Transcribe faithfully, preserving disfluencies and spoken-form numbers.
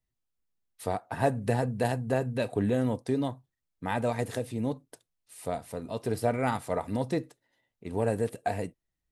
فهد هد هد هد كلنا نطينا ما عدا واحد خاف ينط. ف... فالقطر سرع فراح نطت. الولد ده اتأهد